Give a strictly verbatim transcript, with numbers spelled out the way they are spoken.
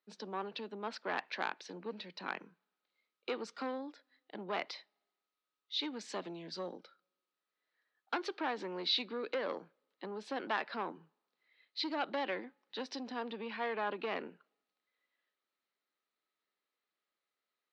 to monitor the muskrat traps in wintertime. It was cold and wet. She was seven years old. Unsurprisingly, she grew ill and was sent back home. She got better just in time to be hired out again.